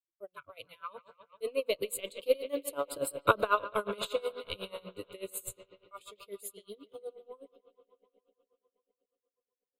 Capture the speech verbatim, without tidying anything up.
or not right now, then they've at least educated themselves about our mission and this foster care scene a little more.